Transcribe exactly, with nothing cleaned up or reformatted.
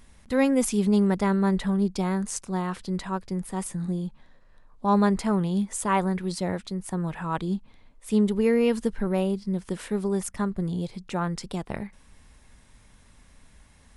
During this evening, Madame Montoni danced, laughed, and talked incessantly, while Montoni, silent, reserved, and somewhat haughty, seemed weary of the parade and of the frivolous company it had drawn together.